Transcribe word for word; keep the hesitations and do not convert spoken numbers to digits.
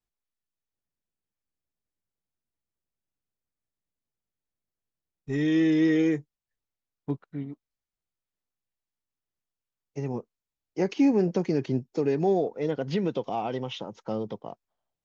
ええ、僕、え、でも、野球部の時の筋トレも、え、なんかジムとかありました使うとか？